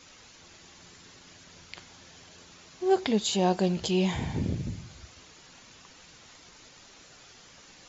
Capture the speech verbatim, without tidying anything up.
выключи огоньки